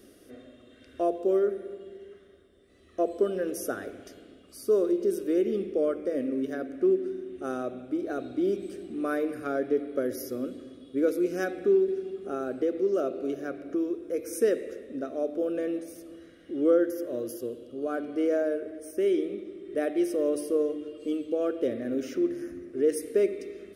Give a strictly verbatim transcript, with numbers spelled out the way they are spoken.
upper opponent side. So it is very important we have to uh, be a big mind-hearted person, because we have to uh, develop, we have to accept the opponent's words also. What they are saying, that is also important, and we should respect